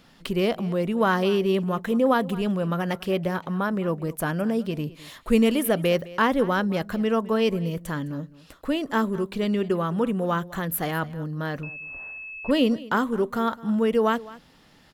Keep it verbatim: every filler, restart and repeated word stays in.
kire mweri wa iri mwaka-ini wa ngiri ĩmwe magana kenda ma mĩrongo ĩtano na igĩrĩ. Queen Elizabeth arĩ wa mĩaka mĩrongo ĩrĩ na ĩtano. Queen ahurũkire nĩ ũndũ wa mũrimũ wa kansa ya bone marrow. Queen ahurũka mwĩrĩ wa